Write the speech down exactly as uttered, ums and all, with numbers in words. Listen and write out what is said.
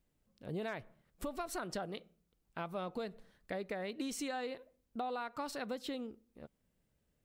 Đó, như này, phương pháp sản trần ấy, à và quên, cái cái đê xê a ấy, Dollar Cost Averaging